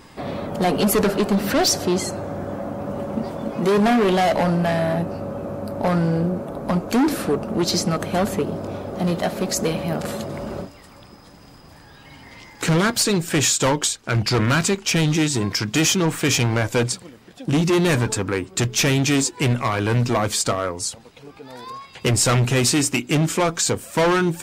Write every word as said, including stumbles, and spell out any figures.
Like instead of eating fresh fish, they now rely on uh, on on tinned food, which is not healthy, and it affects their health. Collapsing fish stocks and dramatic changes in traditional fishing methods lead inevitably to changes in island lifestyles. In some cases, the influx of foreign